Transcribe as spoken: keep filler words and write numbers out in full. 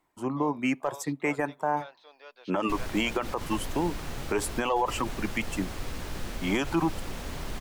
రోజుల్లో మీ పర్సెంటేజ్ ఎంత? నన్ను తీగంట చూస్తూ ప్రశ్నల వర్షం కురిపించింది. ఎదురు